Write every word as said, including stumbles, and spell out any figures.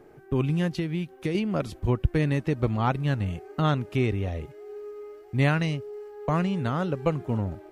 ਟੋਲੀਆਂ 'ਚ ਵੀ ਕਈ ਮਰਜ਼ ਫੁੱਟ ਪਏ ਨੇ ਤੇ ਬਿਮਾਰੀਆਂ ਨੇ ਆਣ ਘੇਰਿਆ ਏ। ਨਿਆਣੇ ਪਾਣੀ ਨਾ ਲੱਭਣ ਕੋਲੋਂ